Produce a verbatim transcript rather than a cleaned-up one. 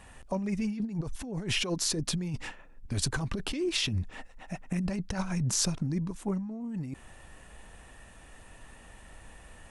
Only the evening before, Schultz said to me, "There's a complication," and I died suddenly before morning.